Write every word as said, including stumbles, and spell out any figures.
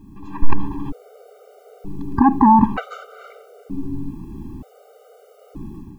Катар.